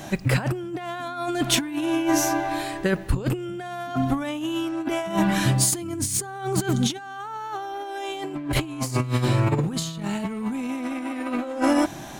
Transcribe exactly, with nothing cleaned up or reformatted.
They're cutting down the trees, they're putting up reindeer, singing songs of joy and peace. I wish I had a river